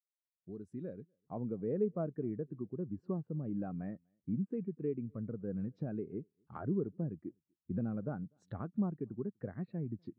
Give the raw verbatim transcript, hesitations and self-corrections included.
ஒரு சிலர் அவங்க வேலை பார்க்கிற இடத்துக்கு கூட விசுவாசமா இல்லாம இன்சைட் ட்ரேடிங் பண்றத நினைச்சாலே அருவருப்பா இருக்கு. இதனாலதான் ஸ்டாக் மார்க்கெட் கூட கிராஷ் ஆயிடுச்சு.